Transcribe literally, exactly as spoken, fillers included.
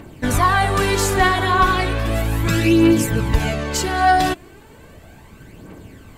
'Cause I wish that I could freeze the picture.